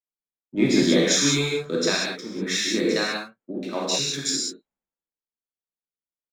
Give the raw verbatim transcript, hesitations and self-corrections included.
女子颜淑英和家里著名实业家五条清之子。